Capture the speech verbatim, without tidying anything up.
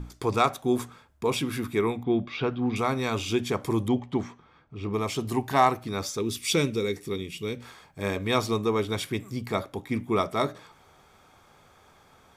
podatków poszlibyśmy w kierunku przedłużania życia produktów, żeby nasze drukarki, nasz cały sprzęt elektroniczny miał lądować na śmietnikach po kilku latach.